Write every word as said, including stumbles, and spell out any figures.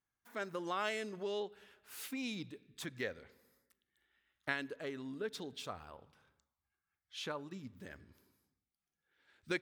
and the lion will feed together, and a little child shall lead them. The